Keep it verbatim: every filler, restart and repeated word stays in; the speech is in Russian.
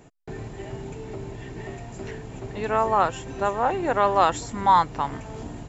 ералаш, давай ералаш с матом.